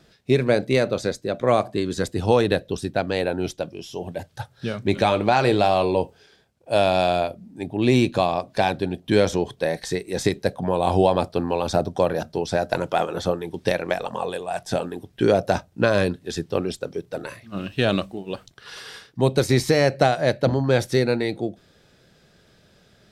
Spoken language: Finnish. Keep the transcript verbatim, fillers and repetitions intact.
hirveän tietoisesti ja proaktiivisesti hoidettu sitä meidän ystävyyssuhdetta, yeah. mikä on välillä ollut Öö, niin kuin liikaa kääntynyt työsuhteeksi ja sitten kun me ollaan huomattu, niin me ollaan saatu korjattua se ja tänä päivänä se on niin kuin terveellä mallilla, että se on niin kuin työtä näin ja sitten on ystävyyttä näin. No, hieno kuulla. Mutta siis se, että, että mun mielestä siinä niin kuin